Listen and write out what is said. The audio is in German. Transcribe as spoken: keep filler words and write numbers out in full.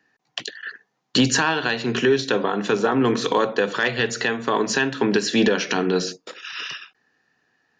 Die zahlreichen Klöster waren Versammlungsort der Freiheitskämpfer und Zentrum des Widerstandes.